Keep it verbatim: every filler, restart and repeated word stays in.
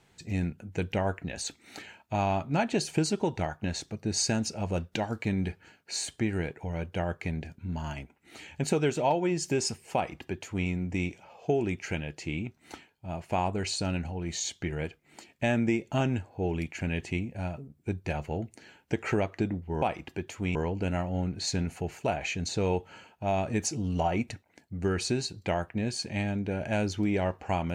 in the darkness. Uh, not just physical darkness, but this sense of a darkened spirit or a darkened mind. And so there's always this fight between the Holy Trinity, uh, Father, Son, and Holy Spirit, and the unholy Trinity, uh, the devil, the corrupted world, fight between the world and our own sinful flesh. And so uh, it's light versus darkness, and uh, as we are promised,